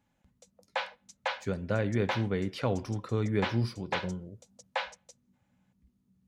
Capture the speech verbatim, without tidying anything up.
卷带月蛛为跳蛛科月蛛属的动物。